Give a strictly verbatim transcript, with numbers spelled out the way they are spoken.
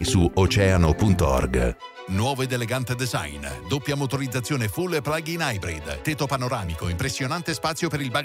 su oceano punto org. Nuovo ed elegante design, doppia motorizzazione full plug-in hybrid, tetto panoramico, impressionante spazio per il bagagli